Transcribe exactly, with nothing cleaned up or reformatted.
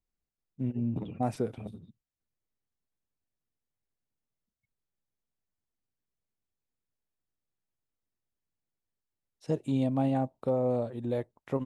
हम्म, हाँ sir. Sir EMI आपका electro